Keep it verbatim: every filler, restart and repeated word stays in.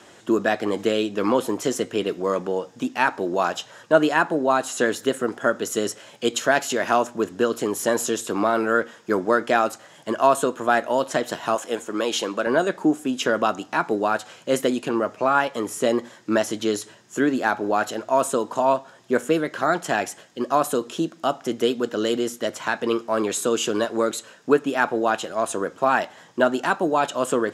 do it back in the day, their most anticipated wearable, the Apple Watch. Now, the Apple Watch serves different purposes. It tracks your health with built-in sensors to monitor your workouts and also provide all types of health information. But another cool feature about the Apple Watch is that you can reply and send messages through the Apple Watch and also call your favorite contacts and also keep up to date with the latest that's happening on your social networks with the Apple Watch and also reply. Now, the Apple Watch also